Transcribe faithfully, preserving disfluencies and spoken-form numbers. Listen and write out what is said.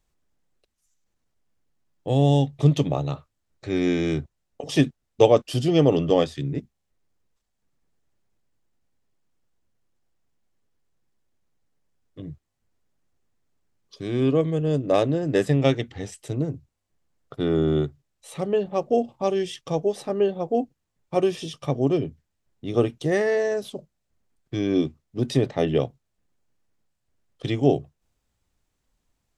어, 그건 좀 많아. 그 혹시 너가 주중에만 운동할 수 있니? 응. 그러면은 나는 내 생각에 베스트는 그 삼 일 하고 하루 휴식하고 삼 일 하고 하루 휴식하고를 이거를 계속 그 루틴을 달려. 그리고